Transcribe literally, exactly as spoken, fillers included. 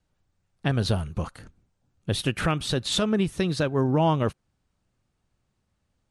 Amazon book. Mister Trump said so many things that were wrong or